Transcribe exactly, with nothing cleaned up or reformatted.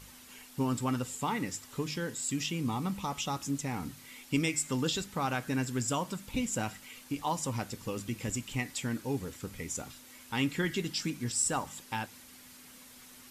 who owns one of the finest kosher sushi mom-and-pop shops in town. He makes delicious product, and as a result of Pesach, he also had to close because he can't turn over for Pesach. I encourage you to treat yourself at